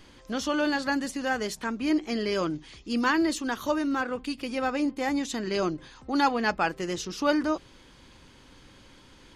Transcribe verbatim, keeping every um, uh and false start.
No solo en las grandes ciudades, también en León. Iman es una joven marroquí que lleva veinte años en León. Una buena parte de su sueldo